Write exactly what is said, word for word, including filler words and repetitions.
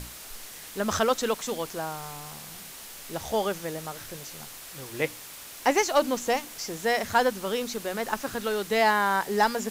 למחלות שלא קשורות לחורף ולמערכת הנשימה. מעולה. אז יש עוד נושא, שזה אחד הדברים שבאמת אף אחד לא יודע למה זה